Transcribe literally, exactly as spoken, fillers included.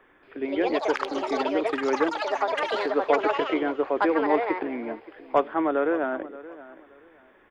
qilingan yashashdan kelganda o'sha joydan zahoti kelgan zahoti yo'q olib ketilgan. Hozir hammalari